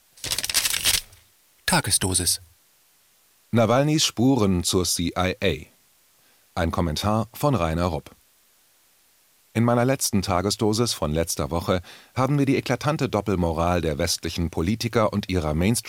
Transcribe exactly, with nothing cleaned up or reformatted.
Tagesdosis. Nawalnys Spuren zur C I A. Ein Kommentar von Rainer Rupp. In meiner letzten Tagesdosis von letzter Woche haben wir die eklatante Doppelmoral der westlichen Politiker und ihrer Mainstream